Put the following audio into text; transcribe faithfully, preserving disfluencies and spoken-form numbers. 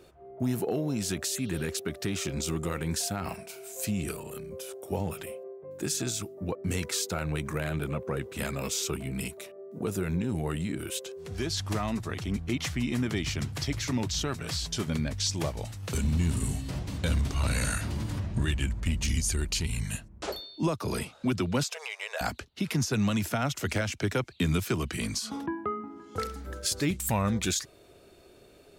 We have always exceeded expectations regarding sound, feel, and quality. This is what makes Steinway grand and upright pianos so unique, whether new or used. This groundbreaking H P innovation takes remote service to the next level. The new Empire, rated P G thirteen. Luckily, with the Western Union app, he can send money fast for cash pickup in the Philippines. State Farm just